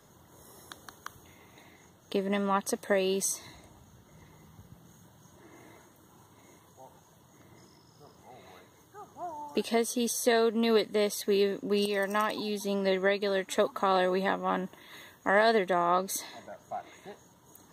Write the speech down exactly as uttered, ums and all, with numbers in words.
giving him lots of praise. Because he's so new at this, we we are not using the regular choke collar we have on our other dogs.